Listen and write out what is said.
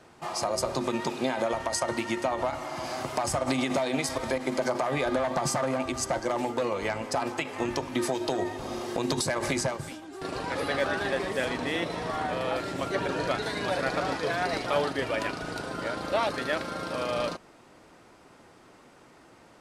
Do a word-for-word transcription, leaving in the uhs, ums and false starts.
Salah satu bentuknya adalah pasar digital, Pak. Pasar digital ini seperti yang kita ketahui adalah pasar yang instagramable, yang cantik untuk difoto, untuk selfie-selfie. Dengan digital ini uh, semakin terbuka masyarakat untuk tahu lebih banyak. Ya, artinya uh,